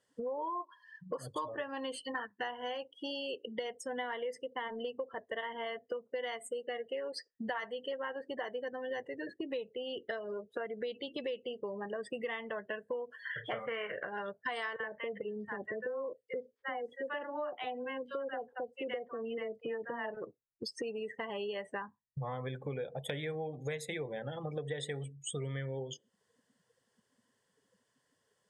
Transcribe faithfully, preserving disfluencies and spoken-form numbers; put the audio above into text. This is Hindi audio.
वो उसको अच्छा प्रेमोनिशन आता है कि डेथ होने वाली, उसकी फैमिली को खतरा है, तो फिर ऐसे ही करके उस दादी के बाद उसकी दादी खत्म हो जाती है तो उसकी बेटी सॉरी बेटी की बेटी को मतलब उसकी ग्रैंड डॉटर को अच्छा ऐसे uh, ख्याल आते हैं, ड्रीम्स आते हैं, तो इस टाइप से। पर वो एंड में तो सब सबकी डेथ होनी रहती है, तो हर उस सीरीज का है ही ऐसा। हाँ बिल्कुल। अच्छा ये वो वैसे ही हो गया ना, मतलब जैसे उस शुरू में वो